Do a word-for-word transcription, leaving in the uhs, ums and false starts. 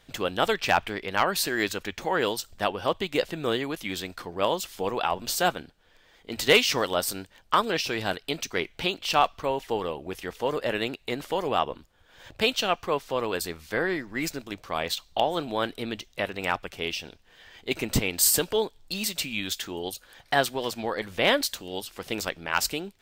to another chapter in our series of tutorials that will help you get familiar with using Corel's Photo Album seven. In today's short lesson, I'm going to show you how to integrate PaintShop Pro Photo with your photo editing in Photo Album. PaintShop Pro Photo is a very reasonably priced, all-in-one image editing application. It contains simple, easy-to-use tools, as well as more advanced tools for things like masking,